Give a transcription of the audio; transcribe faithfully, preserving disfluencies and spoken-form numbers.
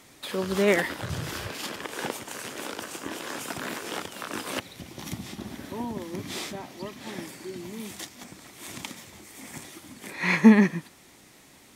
It's over there. Oh, look at that work on being me.